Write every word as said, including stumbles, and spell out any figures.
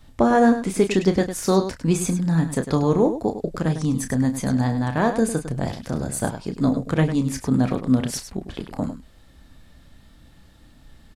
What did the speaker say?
Пара тисяча дев'ятсот вісімнадцятого року Українська Національна Рада затвердила Західноукраїнську Народну Республіку.